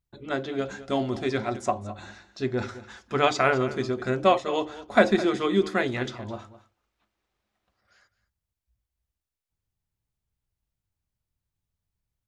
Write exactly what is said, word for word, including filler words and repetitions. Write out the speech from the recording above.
那这个等我们退休还早呢，这个不知道啥时候能退休，可能到时候快退休的时候又突然延长了。